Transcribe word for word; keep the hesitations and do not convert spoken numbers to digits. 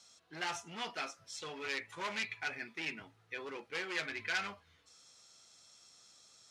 las notas sobre cómic argentino, europeo y americano